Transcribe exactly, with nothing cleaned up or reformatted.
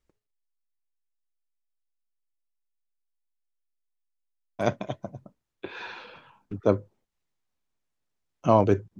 انت اه بت...